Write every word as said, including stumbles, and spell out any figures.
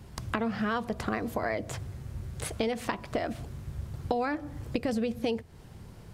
I don't have the time for it, it's ineffective. Or because we think